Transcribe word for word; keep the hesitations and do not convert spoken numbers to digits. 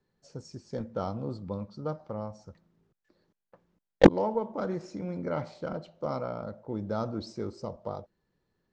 a se sentar nos bancos da praça. Logo aparecia um engraxate para cuidar dos seus sapatos.